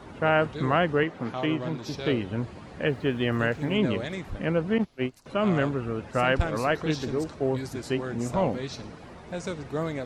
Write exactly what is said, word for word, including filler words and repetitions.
Tribes migrate from season to season, as did the American Indian, and eventually some uh, members of the tribe are likely to go forth to seek new homes. As I was growing up